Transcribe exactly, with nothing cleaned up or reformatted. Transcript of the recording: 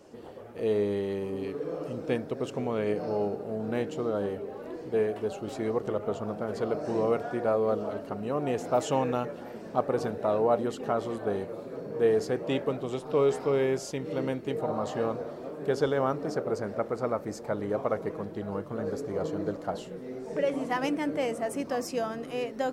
eh, intento pues como de, o, o un hecho de, de, de suicidio, porque la persona también se le pudo haber tirado al, al camión, y esta zona ha presentado varios casos de, de ese tipo. Entonces todo esto es simplemente información que se levanta y se presenta pues a la Fiscalía para que continúe con la investigación del caso. Precisamente ante esa situación, eh, doctor,